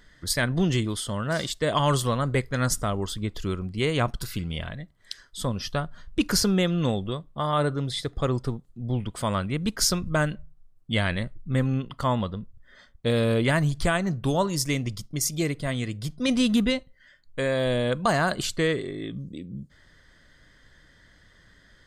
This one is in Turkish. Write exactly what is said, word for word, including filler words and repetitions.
Yani bunca yıl sonra işte arzulanan, beklenen Star Wars'u getiriyorum diye yaptı filmi yani. Sonuçta bir kısım memnun oldu. Aa, aradığımız işte parıltı bulduk falan diye. Bir kısım ben yani memnun kalmadım. Ee, yani hikayenin doğal izleyinde gitmesi gereken yere gitmediği gibi e, bayağı işte